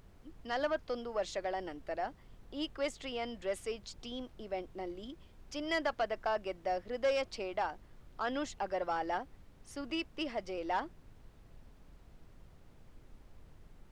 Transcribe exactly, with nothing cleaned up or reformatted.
ನಲವತ್ತೊಂದು ವರ್ಷಗಳ ನಂತರ ಈಕ್ವೆಸ್ಟ್ರಿಯನ್ ಡ್ರೆಸ್ಸೇಜ್ ಟೀಮ್ ಇವೆಂಟ್ನಲ್ಲಿ ಚಿನ್ನದ ಪದಕ ಗೆದ್ದ ಹೃದಯ ಛೇಡ ಅನುಷ್ ಅಗರ್ವಾಲಾ, ಸುದೀಪ್ತಿ ಹಜೇಲಾ